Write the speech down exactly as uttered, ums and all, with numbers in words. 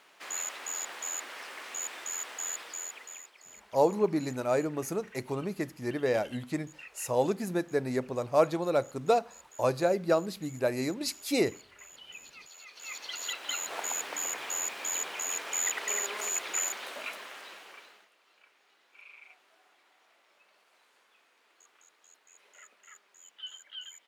Avrupa Birliği'nden ayrılmasının ekonomik etkileri veya ülkenin sağlık hizmetlerine yapılan harcamalar hakkında acayip yanlış bilgiler yayılmış ki